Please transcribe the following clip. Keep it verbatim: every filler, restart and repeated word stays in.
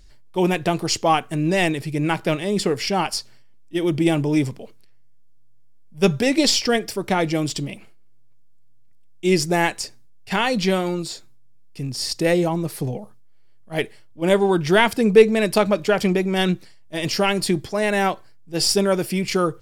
go in that dunker spot, and then if he can knock down any sort of shots, it would be unbelievable. The biggest strength for Kai Jones to me is that Kai Jones can stay on the floor, right? Whenever we're drafting big men and talking about drafting big men and trying to plan out the center of the future,